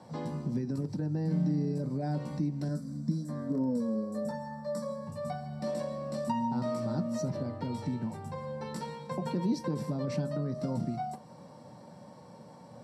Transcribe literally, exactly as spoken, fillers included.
Vedono tremendi ratti mandingo. Ammazza Fraccalpino. O che ha visto il favo c'hanno i topi.